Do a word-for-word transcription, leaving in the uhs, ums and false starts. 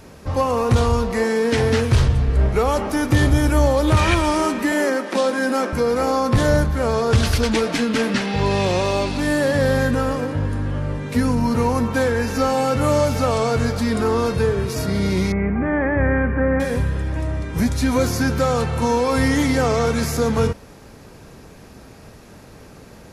पालांगे रात दिन रोलांगे पर न करांगे प्यार समझ मैनू आवे ना क्यों रोंदे ज़ारो ज़ार जिन्हां दे सीने दे विच वसदा कोई यार समझ